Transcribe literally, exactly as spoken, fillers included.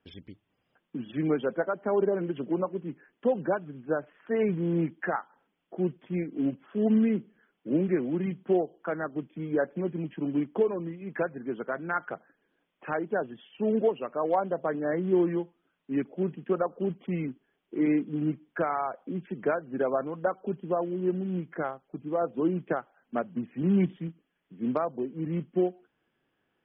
zvipi? Zvimwe zvatakataurirana ndezvekuona kuti togadzirisa sei nyika kuti upfumi hunge huripo kana kuti yatinoti muchirungu ikonomi igadzirike zvakanaka. Taita zvisungo zvakawanda panyaya iyoyo yekuti toda kuti e, nyika ichigadzira vanoda kuti vauye munyika kuti vazoita mabhizinisi. Zimbabwe iripo,